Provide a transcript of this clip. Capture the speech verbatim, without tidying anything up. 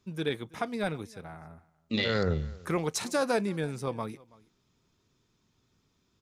들의 그 파밍하는 거 있잖아. 네. 그런 거 찾아다니면서 막